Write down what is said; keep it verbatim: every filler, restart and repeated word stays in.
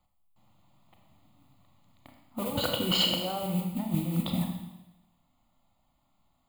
русские сериалы новинки